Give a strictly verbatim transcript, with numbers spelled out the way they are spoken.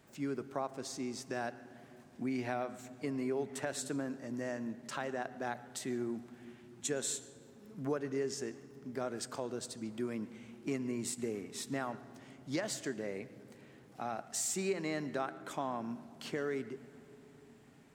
a few of the prophecies that we have in the Old Testament and then tie that back to just what it is that God has called us to be doing in these days. Now, yesterday, uh, C N N dot com carried